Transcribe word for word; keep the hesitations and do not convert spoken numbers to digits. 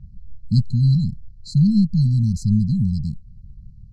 இக்கோயிலில் சாயப்ப ஐயனார் சன்னதி உள்ளது.